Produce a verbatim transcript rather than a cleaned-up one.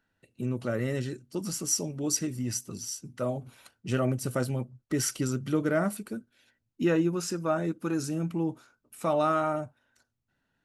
e Nuclear Energy, todas essas são boas revistas. Então, geralmente você faz uma pesquisa bibliográfica e aí você vai, por exemplo, falar